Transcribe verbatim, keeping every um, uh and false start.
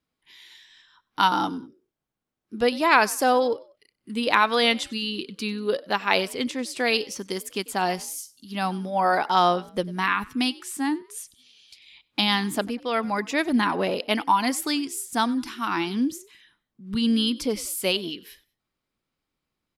Um, but yeah, so the Avalanche, we do the highest interest rate. So this gets us, you know, more of the math makes sense. And some people are more driven that way. And honestly, sometimes we need to save.